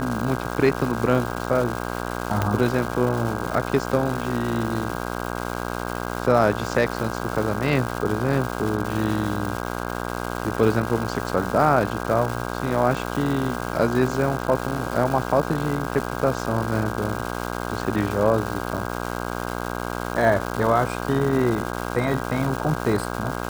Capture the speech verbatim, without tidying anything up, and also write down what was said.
muito preto no branco, sabe? Uhum. Por exemplo, a questão de, sei lá, de sexo antes do casamento, por exemplo, de, de por exemplo, homossexualidade e tal. Sim, eu acho que às vezes é, um falta, é uma falta de interpretação, né, do, dos religiosos e tal. É, eu acho que tem, tem o contexto, né?